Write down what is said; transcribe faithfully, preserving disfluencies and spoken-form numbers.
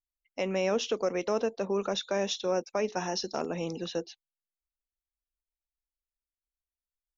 Ent meie ostukorvi toodete hulgas kajastuvad vaid vähesed allahindlused.